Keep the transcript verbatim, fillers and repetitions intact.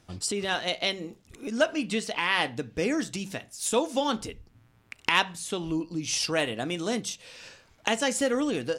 See now, and let me just add, the Bears defense, so vaunted, absolutely shredded. I mean, Lynch, as I said earlier, the,